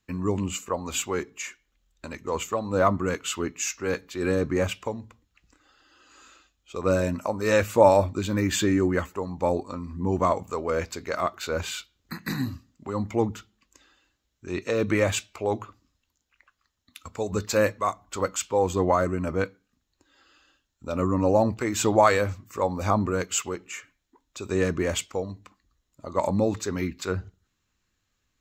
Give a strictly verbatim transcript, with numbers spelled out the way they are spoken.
and runs from the switch, and it goes from the handbrake switch straight to your A B S pump. So then on the A four, there's an E C U you have to unbolt and move out of the way to get access. We unplugged the A B S plug. I pulled the tape back to expose the wiring a bit. Then I run a long piece of wire from the handbrake switch to the A B S pump. I got a multimeter